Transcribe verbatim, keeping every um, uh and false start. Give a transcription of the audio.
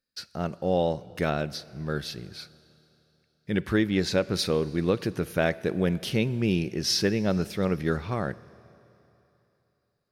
on all God's mercies. In a previous episode, we looked at the fact that when King Me is sitting on the throne of your heart,